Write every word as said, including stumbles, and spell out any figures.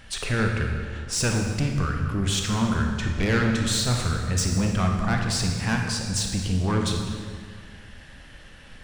His character settled deeper and grew stronger to bear and to suffer as he went on practicing acts and speaking words